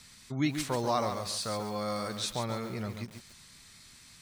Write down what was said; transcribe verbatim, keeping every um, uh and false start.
week for a lot of us. So uh, I just want to, you know,